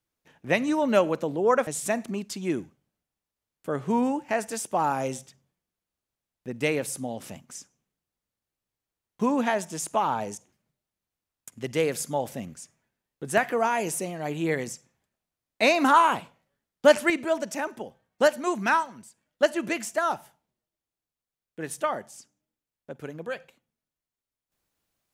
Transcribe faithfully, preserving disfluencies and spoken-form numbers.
Then you will know what the Lord has sent me to you. For who has despised the day of small things? Who has despised the day of small things? What Zechariah is saying right here is, aim high. Let's rebuild the temple. Let's move mountains. Let's do big stuff. But it starts by putting a brick.